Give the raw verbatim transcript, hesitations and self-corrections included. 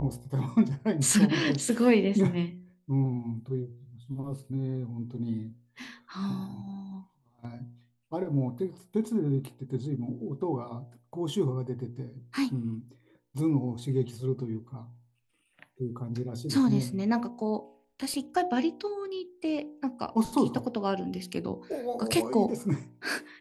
もう捨てたもんじゃないんだす、と思って、すごいですね。うん、という気がしますね、本当に。はあ。はい。あれも鉄、鉄でできてて、随分音が、高周波が出てて、はい。うん、頭脳を刺激するというか、という感じらしいですね。そうですね。なんかこう、私一回バリ島に行って、なんかあ、そうですか。聞いたことがあるんですけど、なんか結おー、いいで構すね。